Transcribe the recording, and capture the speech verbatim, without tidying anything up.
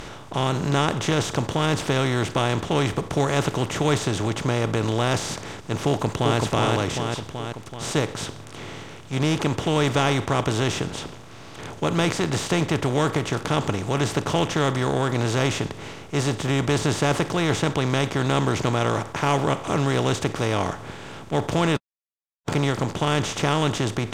on not just compliance failures by employees, but poor ethical choices, which may have been less than full compliance, full compliance violations. Compliance, compliance. Six, unique employee value propositions. What makes it distinctive to work at your company? What is the culture of your organization? Is it to do business ethically or simply make your numbers no matter how unrealistic they are? More pointedly, how can your compliance challenges be